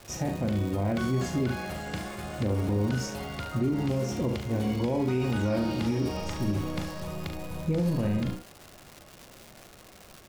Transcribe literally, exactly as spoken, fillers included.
Seven. While you sleep, your bones do most of the going while you sleep. Your mind